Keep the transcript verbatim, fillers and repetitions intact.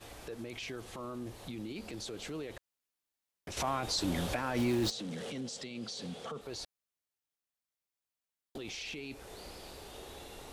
that makes your firm unique. And so it's really a thoughts and your values and your instincts and purpose really shape